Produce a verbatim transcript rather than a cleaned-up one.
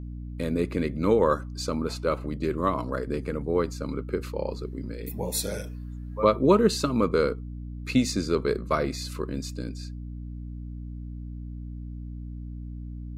and they can ignore some of the stuff we did wrong, right? They can avoid some of the pitfalls that we made. Well said. But what are some of the pieces of advice, for instance,